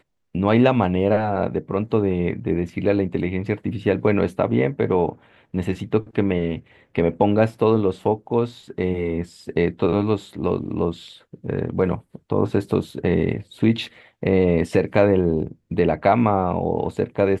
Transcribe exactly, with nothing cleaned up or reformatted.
No hay la manera de pronto de, de decirle a la inteligencia artificial, bueno, está bien, pero necesito que me, que me pongas todos los focos, eh, s- eh, todos los, los, los, eh, bueno, todos estos eh, switch eh, cerca del, de la cama o cerca de